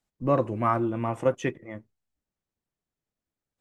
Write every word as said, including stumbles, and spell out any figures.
برضو مع ال... مع الفرايد تشيكن يعني.